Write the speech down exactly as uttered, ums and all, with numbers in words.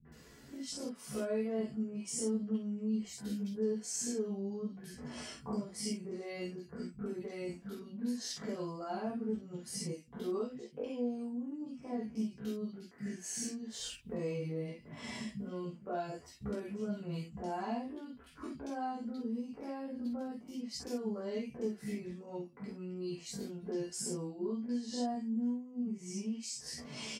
Sexta-feira, a Comissão do Ministro da Saúde, considerando que perante o descalabro no setor é a única atitude que se espera. No debate parlamentar, o deputado Ricardo Batista Leite afirmou que o Ministro da Saúde já não existe